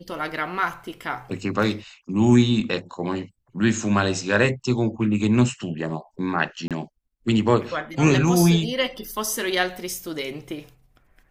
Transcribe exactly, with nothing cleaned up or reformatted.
la grammatica. Perché poi lui, ecco, mo- lui fuma le sigarette con quelli che non studiano, immagino. Quindi poi Guardi, non pure le posso lui, dire chi fossero gli altri studenti.